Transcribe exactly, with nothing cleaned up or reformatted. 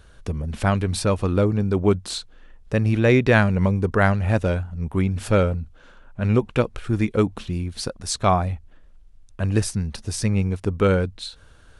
them and found himself alone in the woods. Then he lay down among the brown heather and green fern, and looked up through the oak leaves at the sky, and listened to the singing of the birds.